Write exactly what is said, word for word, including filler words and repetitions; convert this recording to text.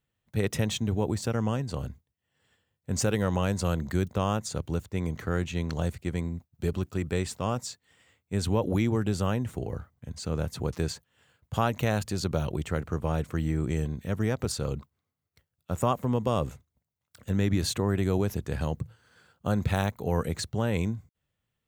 pay attention to what we set our minds on. And setting our minds on good thoughts, uplifting, encouraging, life-giving, biblically based thoughts is what we were designed for. And so that's what this podcast is about. We try to provide for you in every episode a thought from above and maybe a story to go with it to help unpack or explain